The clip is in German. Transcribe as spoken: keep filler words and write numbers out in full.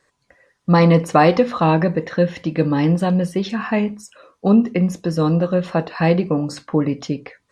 Meine zweite Frage betrifft die gemeinsame Sicherheits- und insbesondere Verteidigungspolitik.